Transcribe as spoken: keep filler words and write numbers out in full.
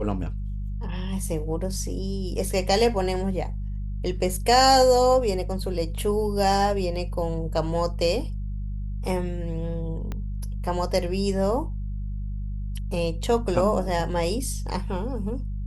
Colombia. Ah, seguro sí. Es que acá le ponemos ya. El pescado viene con su lechuga, viene con camote, em, camote hervido, eh, choclo, o sea, maíz. Ajá, ajá.